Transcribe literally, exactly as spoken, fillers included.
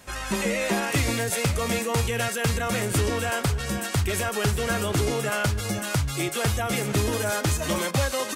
Yeah, dime si conmigo quieres hacer travesura, que se ha vuelto una locura y tú estás bien dura. No me puedo